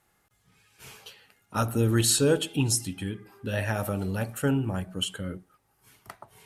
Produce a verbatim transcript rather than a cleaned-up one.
At the research institute they have an electron microscope.